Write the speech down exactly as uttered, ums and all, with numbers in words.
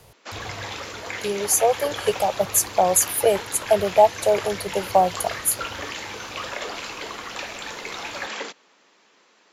The resulting hiccup expels Fitz and the Doctor into the vortex.